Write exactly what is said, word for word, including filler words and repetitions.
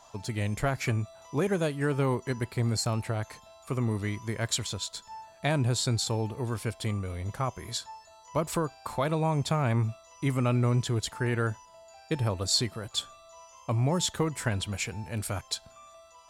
to gain traction. Later that year, though, it became the soundtrack for the movie The Exorcist, and has since sold over fifteen million copies. But for quite a long time, even unknown to its creator, it held a secret. A Morse code transmission, in fact.